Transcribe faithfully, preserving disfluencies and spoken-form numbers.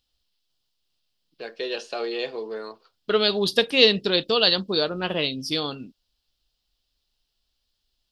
Ya que ya está viejo, weón. Pero me gusta que dentro de todo le hayan podido dar una redención.